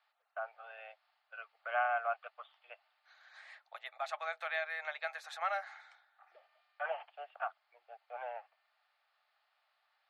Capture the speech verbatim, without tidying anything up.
tratando de, de recuperar lo antes posible. Oye, ¿vas a poder torear en Alicante esta semana? Bueno, esa, mi intención es